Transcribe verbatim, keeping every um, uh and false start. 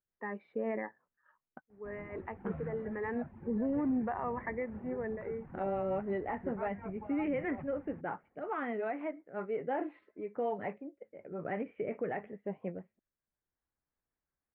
بتاع الشارع، والاكل كده اللي ملان دهون بقى وحاجات دي، ولا ايه؟ اه للاسف بقى انت جيتيلي هنا في نقطة ضعف. طبعا الواحد ما بيقدرش يقاوم اكيد. ببقى نفسي اكل اكل صحي بس